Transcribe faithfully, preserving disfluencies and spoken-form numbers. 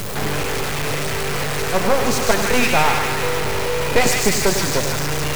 अब वो उस कंट्री का बेस्ट पिस्टल शूटर था।